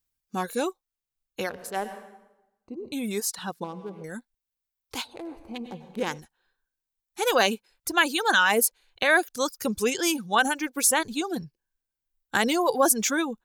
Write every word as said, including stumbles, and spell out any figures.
Marco? Eric said. Didn't you used to have longer hair? The hair thing again. Anyway, to my human eyes, Eric looked completely one hundred percent human. I knew it wasn't true,